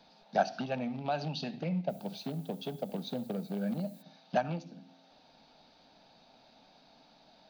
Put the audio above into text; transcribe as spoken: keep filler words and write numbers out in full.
aspiran en más de un setenta por ciento, ochenta por ciento de la ciudadanía, la nuestra.